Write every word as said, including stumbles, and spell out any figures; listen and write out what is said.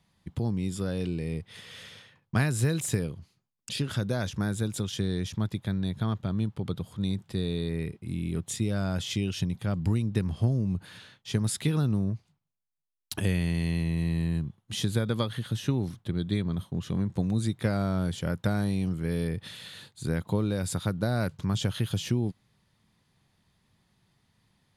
מפה, מישראל, מאיה זלצר, שיר חדש, מאיה זלצר ששמעתי כאן כמה פעמים פה בתוכנית, היא הוציאה שיר שנקרא Bring Them Home, שמזכיר לנו שזה הדבר הכי חשוב. אתם יודעים, אנחנו שומעים פה מוזיקה שעתיים, וזה הכל הסחת דעת, מה שהכי חשוב.